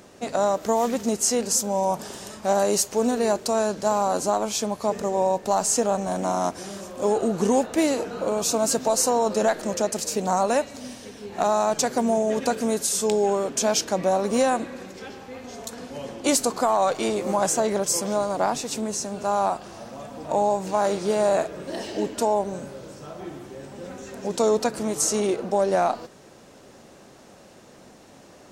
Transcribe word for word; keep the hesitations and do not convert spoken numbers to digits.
Prvobitni cilj smo ispunili, a to je da završimo kao prvoplasirane na, u grupi, što nas je poslalo direktno u četvrtfinale. Čekamo utakmicu Češka-Belgija. Isto kao i moja saigračica Milena Rašić, mislim da ovaj, je u, tom, u toj utakmici bolja